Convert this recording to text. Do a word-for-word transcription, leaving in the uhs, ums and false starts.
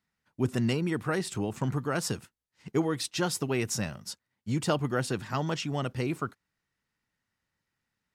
with the Name Your Price tool from Progressive. It works just the way it sounds. You tell Progressive how much you want to pay for